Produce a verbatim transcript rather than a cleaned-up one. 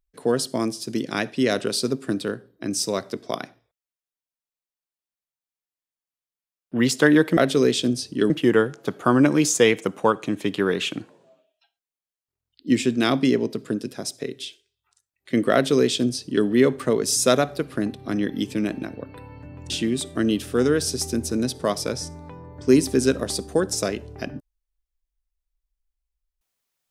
corresponds to the I P address of the printer and select Apply. Restart your congratulations your computer to permanently save the port configuration. You should now be able to print a test page. Congratulations, your Rio Pro is set up to print on your Ethernet network. Issues or need further assistance in this process, please visit our support site at